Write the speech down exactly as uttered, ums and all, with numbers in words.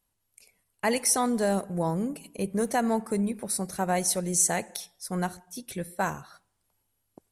Alexander Wang est notamment connu pour son travail sur l'Isaac, son article phare.